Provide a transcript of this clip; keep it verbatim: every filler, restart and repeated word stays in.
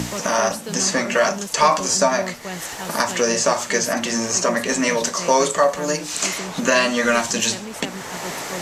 uh, the sphincter at the top of the stomach, after the esophagus empties into the stomach, isn't able to close properly, then you're going to have to just